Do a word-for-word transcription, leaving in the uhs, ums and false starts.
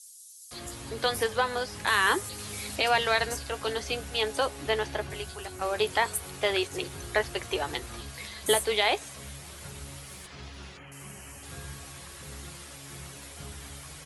Entonces vamos a evaluar nuestro conocimiento de nuestra película favorita de Disney, respectivamente. ¿La tuya es?